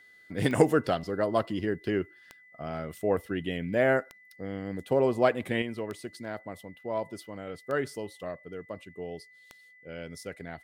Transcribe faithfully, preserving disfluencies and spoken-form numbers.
in overtime. So I got lucky here too. Uh, four three game there. Um, the total is Lightning Canadiens over six and a half, minus one twelve. This one had a very slow start, but there were a bunch of goals uh, in the second half